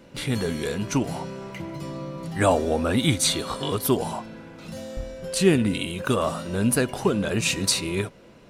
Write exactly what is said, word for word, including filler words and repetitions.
天的援助，让我们一起合作，建立一个能在困难时期